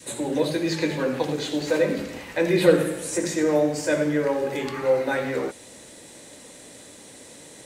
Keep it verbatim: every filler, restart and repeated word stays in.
School. Most of these kids were in public school settings, and these are six-year-old, seven-year-old, eight-year-old, nine-year-old.